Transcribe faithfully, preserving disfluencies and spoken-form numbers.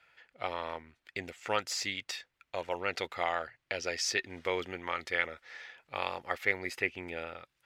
um, in the front seat of a rental car as I sit in Bozeman, Montana. Um, our family's taking a,